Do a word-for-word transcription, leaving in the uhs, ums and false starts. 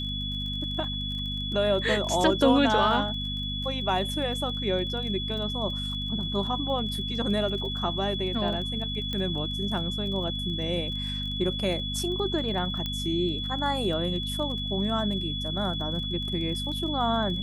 너의 어떤 어조나 이 말투에서 그 열정이 느껴져서 아, 나도 한번 죽기 전에라도 꼭 가봐야 되겠다라는 어. 생각이 드는 멋진 장소인 것 같은데 이렇게 친구들이랑 같이 하나의 여행의 추억을 공유하는 게 있잖아. 나는 그게 되게 소중한